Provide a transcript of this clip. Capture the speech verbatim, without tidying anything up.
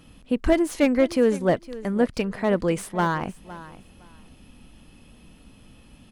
He put his finger to his lip and looked incredibly sly.